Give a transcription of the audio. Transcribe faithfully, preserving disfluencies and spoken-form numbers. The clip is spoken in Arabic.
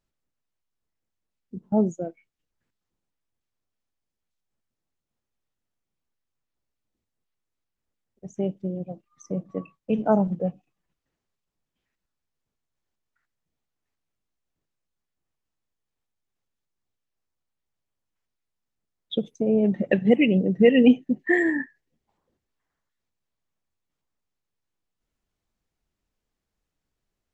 بتهزر. يا ساتر يا رب، يا ساتر، ايه القرف ده؟ شفت ايه؟ ابه- ابهرني ابهرني.